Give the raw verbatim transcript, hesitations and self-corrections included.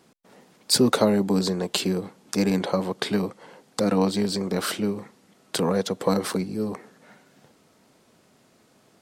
Two caribous in a queue, they didn't have a clue that I was using their flu to write a poem for you.